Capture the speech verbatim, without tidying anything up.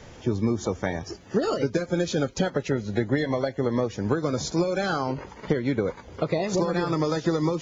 Fuels move so fast. Really? The definition of temperature is the degree of molecular motion. We're going to slow down. Here, you do it. Okay. Slow down the molecular motion.